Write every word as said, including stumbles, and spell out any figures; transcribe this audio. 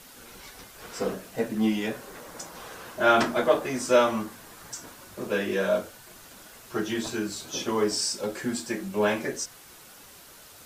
So, Happy New Year. Um, I got these, um, the uh, Producer's Choice acoustic blankets.